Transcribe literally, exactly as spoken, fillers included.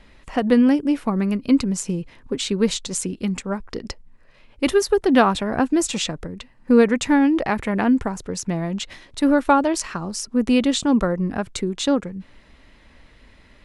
had been lately forming an intimacy which she wished to see interrupted. It was with the daughter of Mister Shepherd, who had returned after an unprosperous marriage to her father's house with the additional burden of two children.